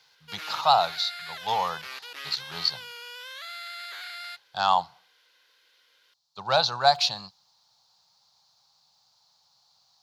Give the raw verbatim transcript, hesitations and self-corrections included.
because the Lord is risen. Now, the resurrection